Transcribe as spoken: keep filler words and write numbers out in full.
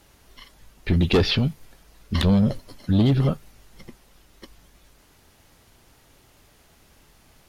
Publications, dont livres.